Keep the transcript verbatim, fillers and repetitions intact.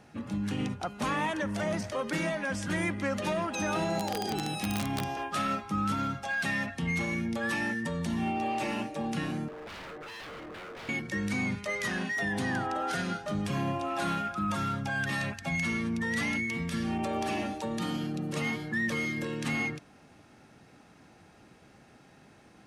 I find a face for being a sleepy bulldog.